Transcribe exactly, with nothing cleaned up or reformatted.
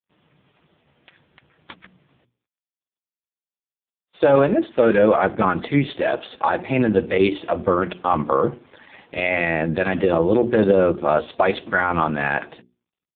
So in this photo, I've gone two steps. I painted the base a burnt umber, and then I did a little bit of uh, spice brown on that.